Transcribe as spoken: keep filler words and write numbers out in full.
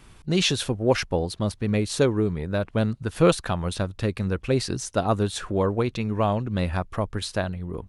Niches for wash bowls must be made so roomy that when the first comers have taken their places, the others who are waiting around may have proper standing room.